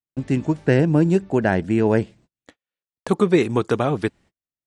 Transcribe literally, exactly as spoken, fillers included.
Bản tin quốc tế mới nhất của đài vê o a. Thưa quý vị, một tờ báo ở Việt